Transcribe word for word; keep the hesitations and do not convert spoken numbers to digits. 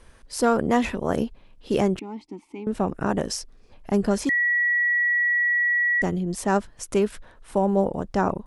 So naturally, he enjoys the same from others, and considers himself stiff, formal, or dull.